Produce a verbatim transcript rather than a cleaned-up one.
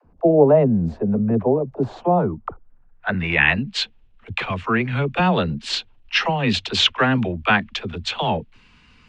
ball ends in the middle of the slope, and the ant, recovering her balance, tries to scramble back to the top.